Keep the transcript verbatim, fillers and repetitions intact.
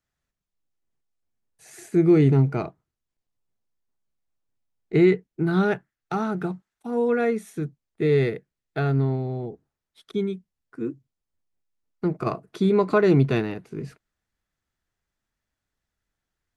すごいなんか、え、なあ、ガッパオライスって、あの、ひき肉なんか、キーマカレーみたいなやつですか？